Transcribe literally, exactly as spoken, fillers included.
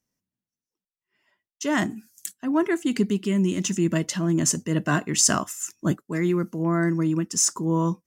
Jen, I wonder if you could begin the interview by telling us a bit about yourself, like where you were born, where you went to school.